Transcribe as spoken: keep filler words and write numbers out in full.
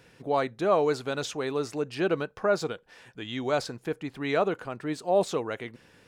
Guaido is Venezuela's legitimate president. The U S and fifty-three other countries also recognize